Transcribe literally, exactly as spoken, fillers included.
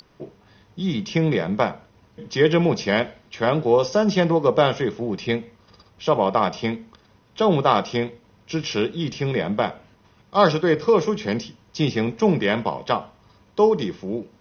一厅联办。截至目前，全国三千多个办税服务厅、社保大厅、政务大厅支持一厅联办，二十对特殊群体进行重点保障，兜底服务。